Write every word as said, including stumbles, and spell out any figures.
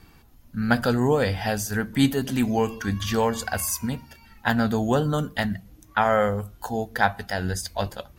McElroy has repeatedly worked with George S. Smith, another well-known anarcho-capitalist author.